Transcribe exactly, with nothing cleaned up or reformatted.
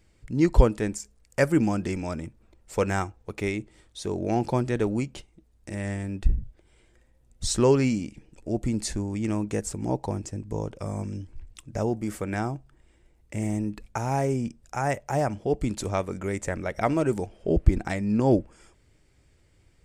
new content every Monday morning for now, okay? So one content a week, and slowly hoping to, you know, get some more content, but um that will be for now. And I I I am hoping to have a great time. Like, I'm not even hoping, I know